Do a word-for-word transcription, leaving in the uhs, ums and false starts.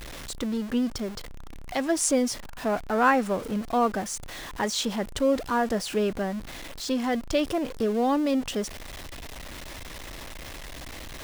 to be greeted. Ever since her arrival in August, as she had told Aldous Raeburn, she had taken a warm interest